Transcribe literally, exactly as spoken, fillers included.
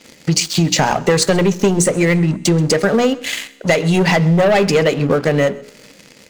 B T Q child. There's going to be things that you're going to be doing differently that you had no idea that you were going to